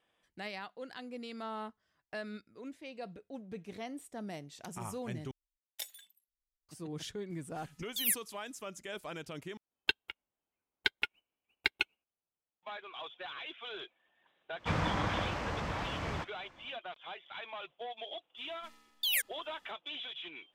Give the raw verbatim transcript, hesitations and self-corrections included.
Naja, unangenehmer, ähm, unfähiger, be- begrenzter Mensch. Also ah, so nennt. Du- so, schön gesagt. null sieben zwei zweiundzwanzig elf, eine Tanke. Aus der Eifel. Da gibt es noch eine Bezeichnung für ein Tier, das heißt einmal Bogen-Rupp-Tier oder Kapichelchen.